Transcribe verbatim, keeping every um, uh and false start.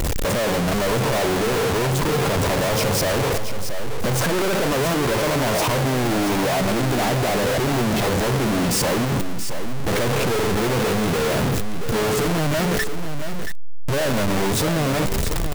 فعلا انا بروح على الروسكو كان بعد عشر ساعات. بس خلي بالك لما الواحد يبقى طالع مع اصحابه وعمالين بنعدي على كل محافظات الصعيد ده كانت تجربه جميله يعني. وصلنا هناك فعلا وصلنا هناك